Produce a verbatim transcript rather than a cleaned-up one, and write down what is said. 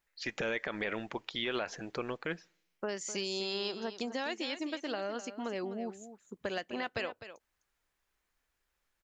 Sí te ha de cambiar un poquillo el acento, ¿no crees? Pues sí, o sea, quién sabe si ella siempre se la ha dado así como de uff, súper latina, pero